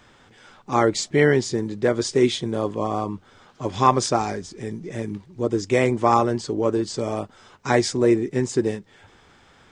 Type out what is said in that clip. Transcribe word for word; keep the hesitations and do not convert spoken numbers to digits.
are experiencing the devastation of um, of homicides, and, and whether it's gang violence or whether it's uh, isolated incident.